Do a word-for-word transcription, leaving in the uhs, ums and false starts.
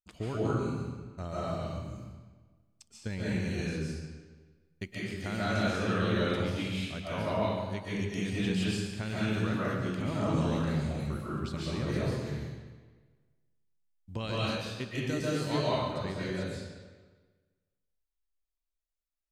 important uh, thing is it, it kind of earlier I talk, it, it, it, it just kind of indirectly become a learning point for somebody else. But it, it does feel awkward.